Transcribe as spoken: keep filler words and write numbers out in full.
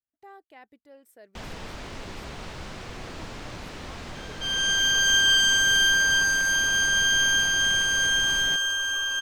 Tata capital services